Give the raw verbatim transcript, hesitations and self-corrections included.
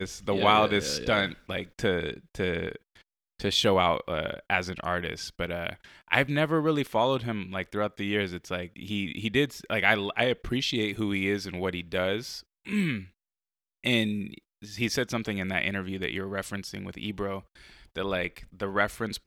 It's the yeah, wildest yeah, yeah, stunt, yeah. like to to to show out uh, as an artist. But uh, I've never really followed him like throughout the years. It's like he he did like I I appreciate who he is and what he does. And he said something in that interview that you're referencing with Ebro, that like the reference